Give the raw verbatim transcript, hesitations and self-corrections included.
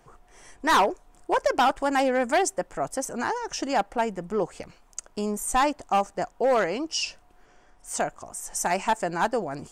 Now, what about when I reverse the process and I actually apply the blue here inside of the orange circles? So I have another one